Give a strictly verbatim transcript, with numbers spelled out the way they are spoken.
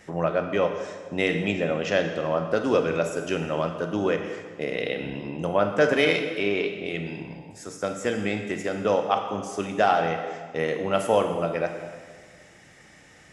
Formula cambiò nel millenovecentonovantadue per la stagione novantadue novantatré e eh, sostanzialmente si andò a consolidare eh, una formula che era